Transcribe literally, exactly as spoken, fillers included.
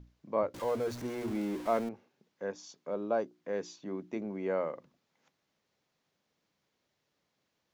but honestly, we aren't as alike as you think we are.